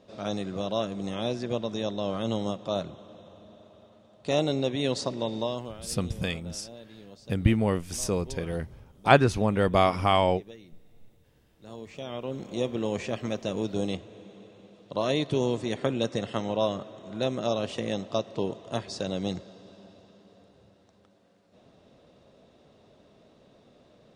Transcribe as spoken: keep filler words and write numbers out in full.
عن البراء بن عازب رضي الله عنهما قال كان النبي صلى الله عليه some things and be more of a facilitator. I just wonder about how له شعر يبلغ شحمة أذنه رأيته في حلة حمراء لم أرى شيئا قط أحسن منه.